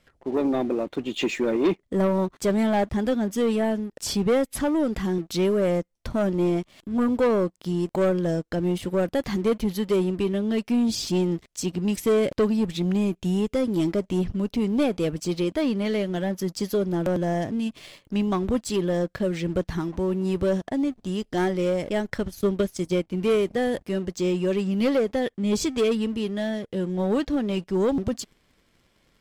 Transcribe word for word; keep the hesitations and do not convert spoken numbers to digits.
그건나불라 투지 치슈아이 로 자면라 탄덕은 저야 집에 차론 당 제외 토네 원고기 걸러 가면슈거다 탄데 뒤주대 인비는 의균신 지금 믹스 독입림네 디다 년가디 무투네 대버지레다 이내래 ngaranzu 지조 나로라 아니 민망부지了커진부 당부 니버 아니 디간래 양컵솜버 지제 딘데다 겸부제 요리 이내래다 내시대 인비는 ng오토네 교 무지